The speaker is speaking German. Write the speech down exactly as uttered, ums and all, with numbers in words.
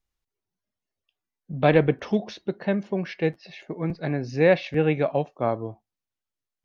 Bei der Betrugsbekämpfung stellt sich für uns eine sehr schwierige Aufgabe.